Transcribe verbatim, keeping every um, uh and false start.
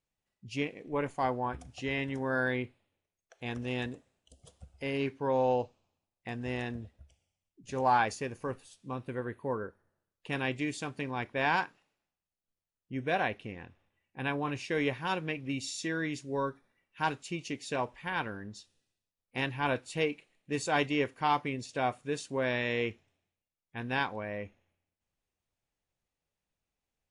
Jan what if I want January and then April and then July, say the first month of every quarter? Can I do something like that? You bet I can. And I want to show you how to make these series work, how to teach Excel patterns, and how to take this idea of copying stuff this way and that way